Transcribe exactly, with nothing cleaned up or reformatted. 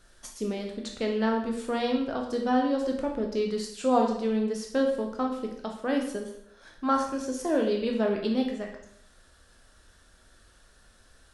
estimate, which can now be framed of the value of the property destroyed during this fearful conflict of races, must necessarily be very inexact.